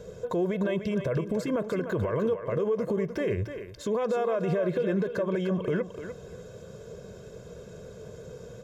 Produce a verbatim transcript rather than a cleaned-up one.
Covid nineteen தடுப்பூசி மக்களுக்கு வழங்கப்படுவது குறித்து சுகாதார அதிகாரிகள் எந்த கவலையும் எழுப்ப